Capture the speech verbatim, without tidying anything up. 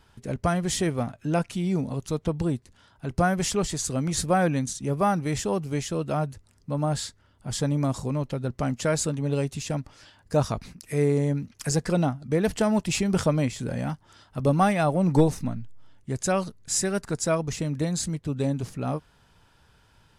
אלפיים ושבע, Lucky You, ארצות הברית. אלפיים ושלוש עשרה, Miss Violence, יוון, ויש עוד ויש עוד עד ממש השנים האחרונות, עד אלפיים תשע עשרה, נדמה לי ראיתי שם ככה. אז הקרנה, ב-אלף תשע מאות תשעים וחמש זה היה, הבמאי אהרון גופמן יצר סרט קצר בשם Dance Me to the End of Love,